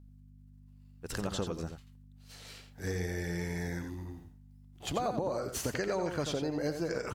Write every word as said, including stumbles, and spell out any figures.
וצריכים לחשוב על זה. תשמע, בוא, תסתכל לאורך השנים איזה,